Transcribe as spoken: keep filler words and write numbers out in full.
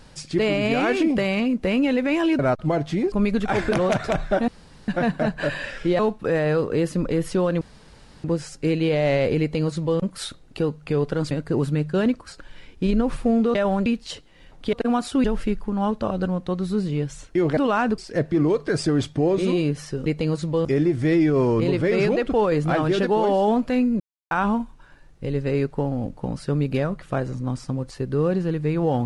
Esse tipo tem, de viagem? Tem, tem. Ele vem ali. Renato Martins. Comigo de copiloto. E eu, é, esse, esse ônibus, ele, é, ele tem os bancos que eu, que eu transfiro, os mecânicos, e no fundo é onde que tem uma suíte, eu fico no autódromo todos os dias. E o do lado é piloto, é seu esposo? Isso, ele tem os bancos. Ele veio, ele não veio, veio junto? depois, não, ah, ele, ele chegou depois. ontem, carro, ele veio com, com o seu Miguel, que faz os nossos amortecedores, ele veio ontem.